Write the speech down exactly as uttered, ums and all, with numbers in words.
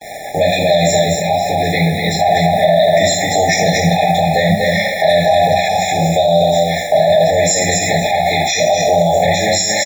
recognize that the cost of living is having a disproportionate impact on them, and I would have to involve a very significant package of one-off measures.